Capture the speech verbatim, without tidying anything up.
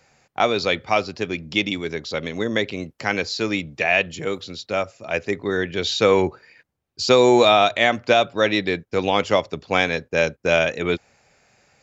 I was like positively giddy with excitement. We were making kind of silly dad jokes and stuff. I think we were just so so uh, amped up, ready to, to launch off the planet that uh, it was